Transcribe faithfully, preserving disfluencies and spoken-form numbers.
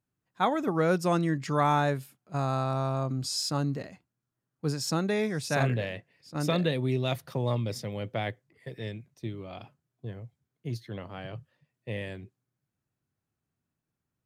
How were the roads on your drive um, Sunday? Was it Sunday or Saturday? Sunday. Sunday. Sunday, we left Columbus and went back into, uh, you know, Eastern Ohio. And